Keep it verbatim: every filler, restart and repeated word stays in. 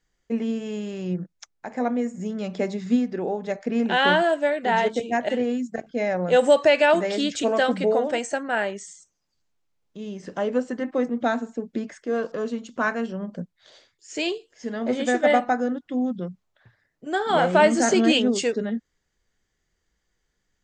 Aquele aquela mesinha que é de vidro ou de acrílico. Ah, Podia verdade. pegar É, três daquela. eu vou pegar Que o daí a gente kit, coloca então, o que bolo. compensa mais. Isso. Aí você depois me passa seu Pix que eu- a gente paga junto. Sim, Senão a você vai gente acabar vê. pagando tudo. E Não, aí não faz o tá, não é seguinte: justo, né?